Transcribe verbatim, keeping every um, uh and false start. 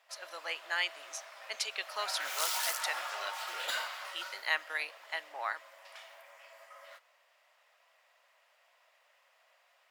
of the late nineties and take a closer look at Jennifer Love Hewitt, Ethan Embry, and more.